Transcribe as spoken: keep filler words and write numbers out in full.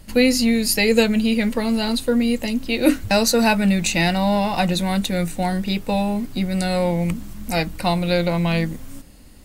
Please use they, them, and he, him pronouns for me, thank you. I also have a new channel. I just wanted to inform people, even though I've commented on my